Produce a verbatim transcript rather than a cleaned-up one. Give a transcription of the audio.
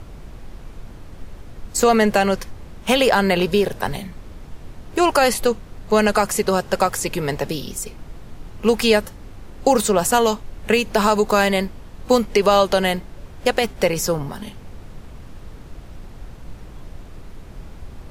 Suomentanut Heli-Anneli Virtanen. Julkaistu vuonna kaksituhattakaksikymmentäviisi. Lukijat Ursula Salo, Riitta Havukainen, Puntti Valtonen ja Petteri Summanen.